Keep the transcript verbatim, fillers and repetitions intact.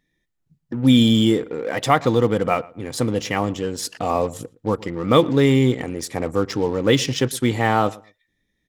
we I talked a little bit about, you know, some of the challenges of working remotely and these kind of virtual relationships we have.